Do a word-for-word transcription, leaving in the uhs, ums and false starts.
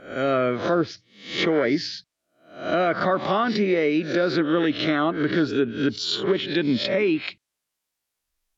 uh, first choice. Uh, Carpentier doesn't really count because the, the switch didn't take.